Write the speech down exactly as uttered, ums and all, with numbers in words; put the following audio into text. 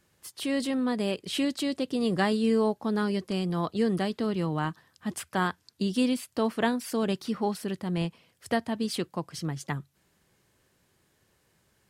中旬まで集中的に外遊を行う予定のユン大統領ははつか、イギリスとフランスを歴訪するため再び出国しました。